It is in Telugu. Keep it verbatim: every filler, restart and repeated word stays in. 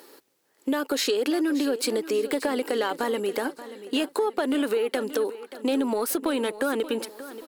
నాకు షేర్ల నుండి వచ్చిన దీర్ఘకాలిక లాభాల మీద ఎక్కువ పన్నులు వేయటంతో నేను మోసపోయినట్టు అనిపించింది.